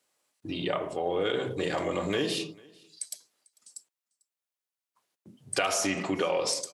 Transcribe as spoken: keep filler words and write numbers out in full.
Jawohl. Nee, haben wir noch nicht. Das sieht gut aus.